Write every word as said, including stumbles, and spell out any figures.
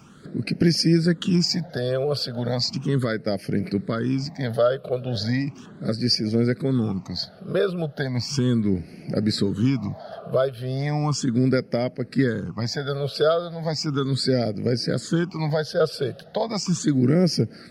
O que precisa é que se tenha uma segurança de quem vai estar à frente do país e quem vai conduzir as decisões econômicas. Mesmo o Temer sendo absolvido, vai vir uma segunda etapa que é, vai ser denunciado ou não vai ser denunciado, vai ser aceito ou não vai ser aceito. Toda essa segurança